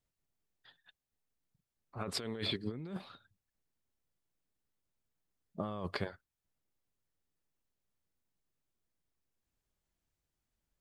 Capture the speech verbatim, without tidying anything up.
Hat es irgendwelche Gründe? Ah, okay.